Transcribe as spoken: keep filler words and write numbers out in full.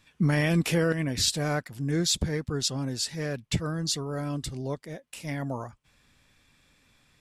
Man carrying a stack of newspapers on his head turns around to look at camera.